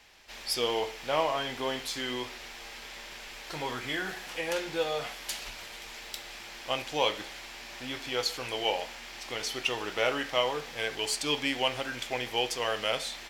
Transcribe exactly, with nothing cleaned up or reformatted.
So now I'm going to come over here and uh, unplug the U P S from the wall. It's going to switch over to battery power, and it will still be one hundred twenty volts R M S.